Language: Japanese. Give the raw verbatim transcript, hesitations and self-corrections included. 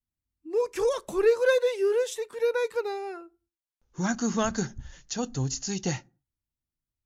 もう今日はこれぐらいで許してくれないかな。ふわくふわく、ちょっと落ち着いて。